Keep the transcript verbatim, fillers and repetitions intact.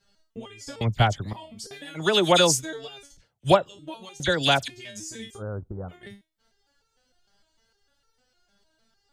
What he's done with Patrick Mahomes. And, and really, what else there left? What, what was there left in Kansas City for Eric Bieniemy?